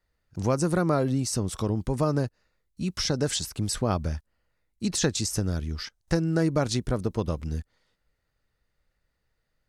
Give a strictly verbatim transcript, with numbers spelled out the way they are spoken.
Władze w Ramalli są skorumpowane i przede wszystkim słabe. I trzeci scenariusz, ten najbardziej prawdopodobny.